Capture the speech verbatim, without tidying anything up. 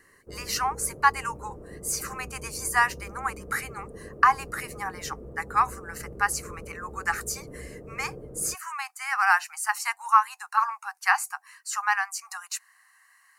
Les gens, c'est pas des logos. Si vous mettez des visages, des noms et des prénoms, allez prévenir les gens, d'accord? Vous ne le faites pas si vous mettez le logo Darty, mais si vous mettez, voilà, je mets Safia Gourari de Parlons Podcast sur ma landing de Richmond.